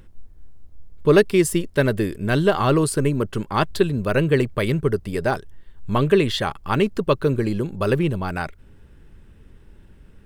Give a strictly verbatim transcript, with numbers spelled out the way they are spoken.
புலகேசி தனது நல்ல ஆலோசனை மற்றும் ஆற்றலின் வரங்களைப் பயன்படுத்தியதால் மங்களேஷா அனைத்து பக்கங்களிலும் பலவீனமானார்.